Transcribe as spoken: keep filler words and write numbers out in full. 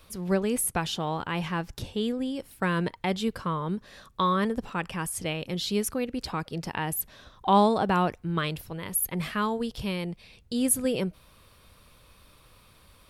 It's really special. I have Kaylee from EduCalm on the podcast today, and she is going to be talking to us all about mindfulness and how we can easily implement